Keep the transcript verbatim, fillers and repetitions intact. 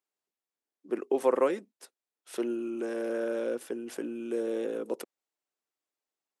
بالاوفر رايد في ال في ال في البطاريه